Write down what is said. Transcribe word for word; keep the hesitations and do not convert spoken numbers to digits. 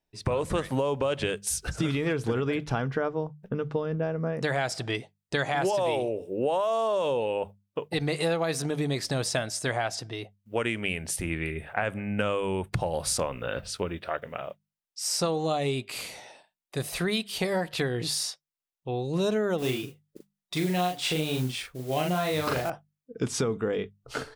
Both with low budgets. Steve, do you think there's literally time travel in Napoleon Dynamite? There has to be. There has whoa, to be. Whoa, whoa. It may, otherwise, the movie makes no sense. There has to be. What do you mean, Stevie? I have no pulse on this. What are you talking about? So, like, the three characters literally do not change one iota. It's so great.